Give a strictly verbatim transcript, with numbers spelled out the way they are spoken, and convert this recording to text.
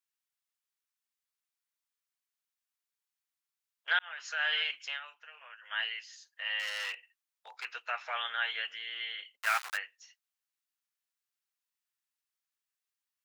Não, isso aí tinha outro nome, mas é, o que tu tá falando aí é de, de Arlete.